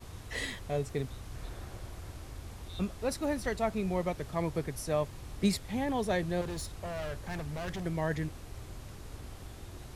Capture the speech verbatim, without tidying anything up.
I was kidding. Um, let's go ahead and start talking more about the comic book itself. These panels I've noticed are kind of margin to margin